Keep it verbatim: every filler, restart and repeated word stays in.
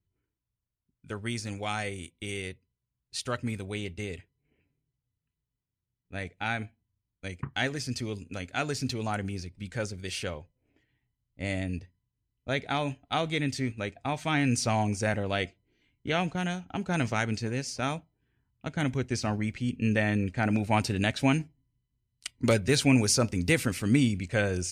the reason why it struck me the way it did. Like I'm like I listen to a, like I listen to a lot of music because of this show. And like I'll I'll get into like I'll find songs that are like, yeah, I'm kind of I'm kind of vibing to this. I'll I'll kind of put this on repeat and then kind of move on to the next one. But this one was something different for me because